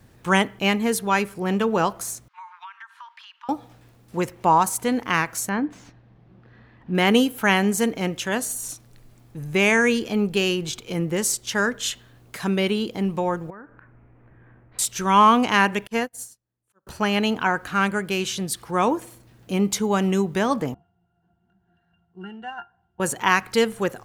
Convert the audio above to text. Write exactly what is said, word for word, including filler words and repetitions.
Brent and his wife, Linda Wilkes, were wonderful people with Boston accents, many friends and interests, very engaged in this church committee and board work, strong advocates for planning our congregation's growth into a new building. Linda was active with